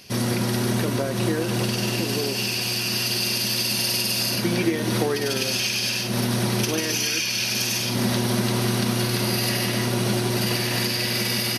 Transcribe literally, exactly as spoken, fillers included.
Come back here, a little bead in for your lanyard.